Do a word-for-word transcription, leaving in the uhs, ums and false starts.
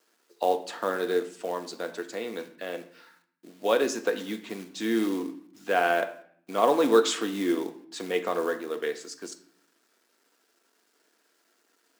alternative forms of entertainment. And what is it that you can do that not only works for you to make on a regular basis? Because